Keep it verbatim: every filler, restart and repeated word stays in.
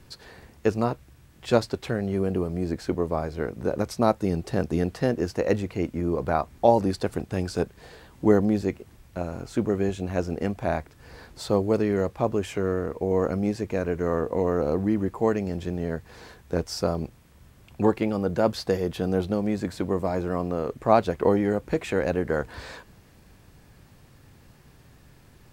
is not just to turn you into a music supervisor. That, that's not the intent. The intent is to educate you about all these different things that where music uh, supervision has an impact. So whether you're a publisher or a music editor or a re-recording engineer that's um, working on the dub stage and there's no music supervisor on the project, or you're a picture editor,